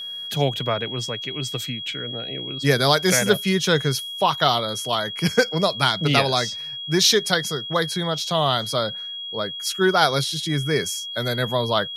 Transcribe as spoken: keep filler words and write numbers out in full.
talked about it was like it was the future and that it was yeah they're like this better. Is the future because fuck artists like well not that but yes. They were like this shit takes like way too much time so like screw that let's just use this and then everyone was like